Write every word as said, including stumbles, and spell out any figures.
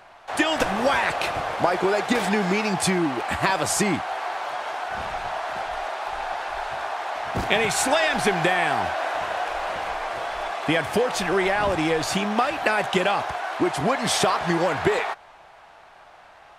Still the whack. Michael, that gives new meaning to have a seat. And he slams him down. The unfortunate reality is he might not get up, which wouldn't shock me one bit.